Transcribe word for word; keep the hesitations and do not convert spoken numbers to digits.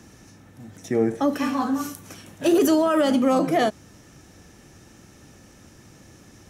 Kill it. Okay. It's already broken.